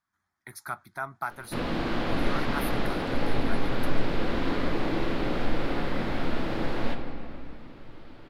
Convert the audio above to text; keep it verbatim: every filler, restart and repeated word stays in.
Ex-capitán Patterson murió en África durante el trayecto.